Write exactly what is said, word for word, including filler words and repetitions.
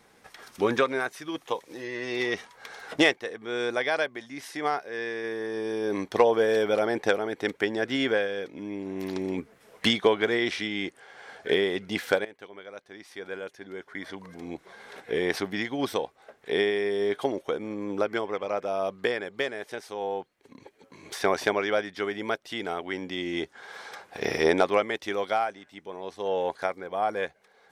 Buongiorno innanzitutto. E... Niente, la gara è bellissima, eh, prove veramente, veramente impegnative, mh, Pico Greci è differente come caratteristica delle altre due qui su, eh, su Viticuso, e comunque mh, l'abbiamo preparata bene, bene nel senso siamo, siamo arrivati giovedì mattina, quindi eh, naturalmente i locali tipo, non lo so, Carnevale,